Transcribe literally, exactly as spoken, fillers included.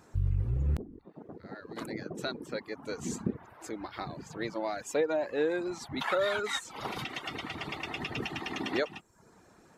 Alright, we're going to attempt to get this to my house. The reason why I say that is because, yep,